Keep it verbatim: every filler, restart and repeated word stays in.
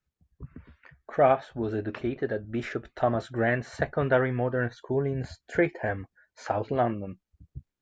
Crofts was educated at Bishop Thomas Grant's Secondary Modern School in Streatham, south London.